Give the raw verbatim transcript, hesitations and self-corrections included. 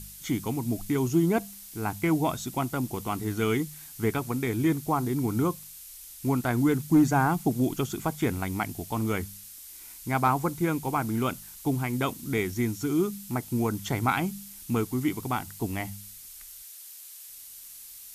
chỉ có một mục tiêu duy nhất là kêu gọi sự quan tâm của toàn thế giới về các vấn đề liên quan đến nguồn nước, nguồn tài nguyên quý giá phục vụ cho sự phát triển lành mạnh của con người. Nhà báo Vân Thiêng có bài bình luận cùng hành động để gìn giữ mạch nguồn chảy mãi. Mời quý vị và các bạn cùng nghe.